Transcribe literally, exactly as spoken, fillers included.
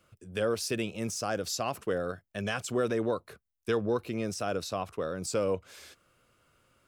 they're sitting inside of software, and that's where they work. They're working inside of software. And so